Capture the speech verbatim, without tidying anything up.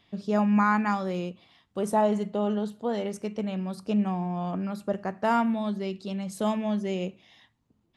energía humana o de, pues, sabes, de todos los poderes que tenemos que no nos percatamos, de quiénes somos, de